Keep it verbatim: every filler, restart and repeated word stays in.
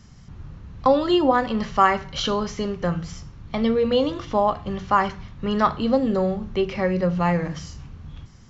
Only one in five show symptoms, and the remaining four in five may not even know they carry the virus.